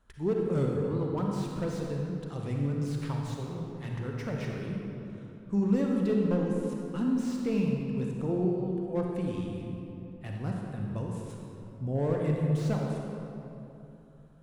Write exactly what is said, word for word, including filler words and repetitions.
Wood Earl, once President of England's Council and her Treasury, who lived in both unstained with gold or fee, and left them both more in himself